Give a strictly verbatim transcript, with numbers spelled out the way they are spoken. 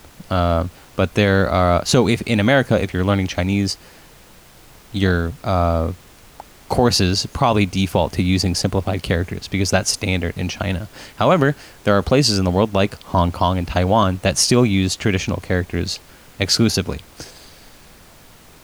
Uh, but there are, so if in America, if you're learning Chinese, your uh, courses probably default to using simplified characters because that's standard in China. However, there are places in the world like Hong Kong and Taiwan that still use traditional characters exclusively.